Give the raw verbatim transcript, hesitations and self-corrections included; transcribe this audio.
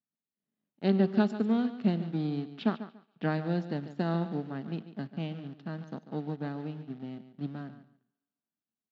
And the customer can be truck drivers themselves who might need a hand in times of overwhelming demand.